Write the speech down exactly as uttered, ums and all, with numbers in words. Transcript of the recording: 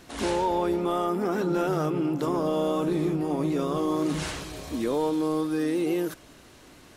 Koy malem darim oyan yolu